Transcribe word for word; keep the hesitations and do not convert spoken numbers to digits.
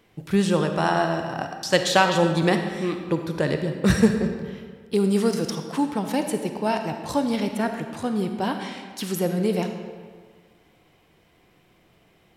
En plus, j'aurais pas cette charge, entre guillemets, mmh. donc tout allait bien. Et au niveau de votre couple, en fait, c'était quoi la première étape, le premier pas qui vous a mené vers